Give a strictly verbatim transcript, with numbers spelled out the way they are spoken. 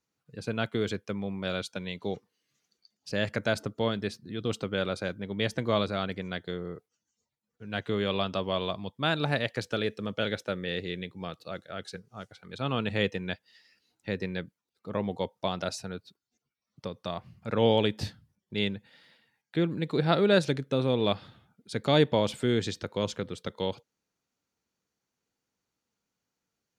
Ja se näkyy sitten mun mielestä, niin kuin, se ehkä tästä pointista, jutusta vielä se, että niin kuin miesten kohdalla se ainakin näkyy, näkyy jollain tavalla, mutta mä en lähde ehkä sitä liittämään pelkästään miehiin, niin kuin mä aikaisemmin sanoin, niin heitin ne, heitin ne romukoppaan tässä nyt tota, roolit, niin kyllä niin kuin ihan yleiselläkin tasolla se kaipaus fyysistä kosketusta kohtaan,